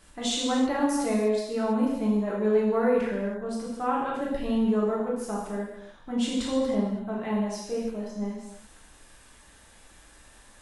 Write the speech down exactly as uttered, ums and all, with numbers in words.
As she went downstairs, the only thing that really worried her was the thought of the pain Gilbert would suffer when she told him of Anna's faithlessness.